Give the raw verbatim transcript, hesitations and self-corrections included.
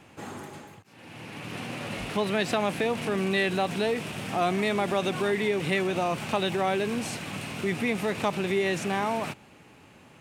Cosmo Summerfield from near Ludlow. Uh, me and my brother Brody are here with our Coloured Rylands. We've been for a couple of years now.